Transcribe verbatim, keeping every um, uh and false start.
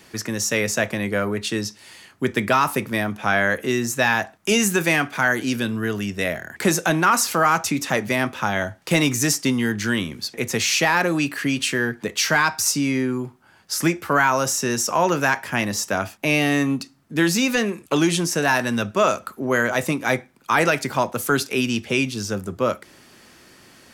was going to say a second ago, which is with the Gothic vampire, is that, is the vampire even really there? Because a Nosferatu-type vampire can exist in your dreams. It's a shadowy creature that traps you, sleep paralysis, all of that kind of stuff. And there's even allusions to that in the book, where I think I, I like to call it the first eighty pages of the book.